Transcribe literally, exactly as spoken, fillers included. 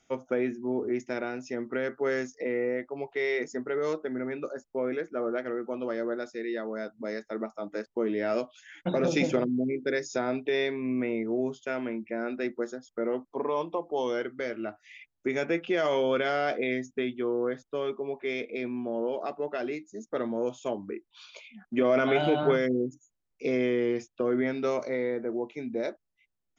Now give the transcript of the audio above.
Facebook, Instagram, siempre pues eh, como que siempre veo, termino viendo spoilers, la verdad creo que cuando vaya a ver la serie ya voy a, voy a estar bastante spoileado, pero sí, suena muy interesante, me gusta, me encanta y pues espero pronto poder verla. Fíjate que ahora este, yo estoy como que en modo apocalipsis, pero en modo zombie. Yo ahora mismo Ah, pues eh, estoy viendo eh, The Walking Dead.